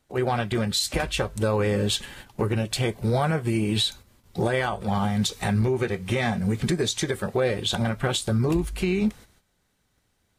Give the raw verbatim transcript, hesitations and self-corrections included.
What we want to do in SketchUp, though, is we're going to take one of these layout lines and move it again. We can do this two different ways. I'm going to press the Move key,